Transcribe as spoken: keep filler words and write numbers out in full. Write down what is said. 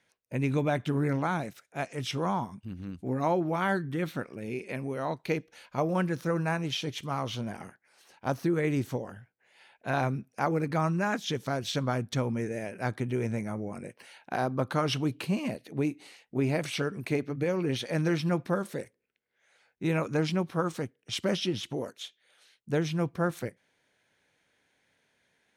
and you go back to real life. Uh, it's wrong. Mm-hmm. We're all wired differently, and we're all capable. I wanted to throw ninety-six miles an hour. I threw eighty-four. Um, I would have gone nuts if I'd, somebody told me that I could do anything I wanted, uh, because we can't. We we have certain capabilities, and there's no perfect. You know, there's no perfect, especially in sports. There's no perfect.